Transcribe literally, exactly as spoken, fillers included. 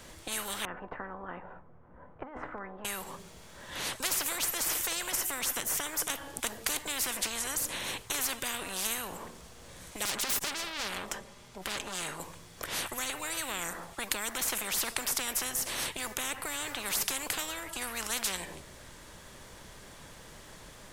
you will have eternal life. It is for you. This verse, this famous verse that sums up the good news of Jesus, is about you. Not just the world, but you. Right where you are, regardless of your circumstances, your background, your skin color, your religion.